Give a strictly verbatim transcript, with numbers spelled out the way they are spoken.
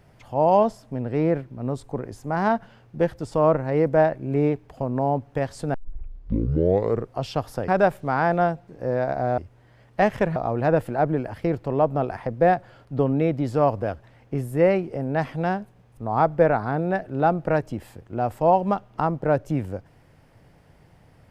اشخاص من غير ما نذكر اسمها، باختصار هيبقى لي برونوم بيرسونيل، ضمائر الشخصيه. هدف معانا اخر او الهدف اللي قبل الاخير طلابنا الاحباء دوني ديزوردر، ازاي ان احنا نعبر عن لامبراتيف، لا فورم امبراتيف.